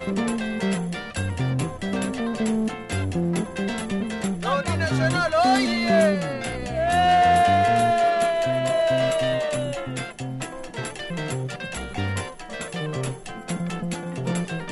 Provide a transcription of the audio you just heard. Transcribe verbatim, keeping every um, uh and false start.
Nacional, oye.